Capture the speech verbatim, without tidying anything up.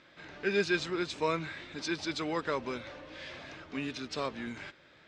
It's it's it's fun. It's it's it's a workout, but when you get to the top, you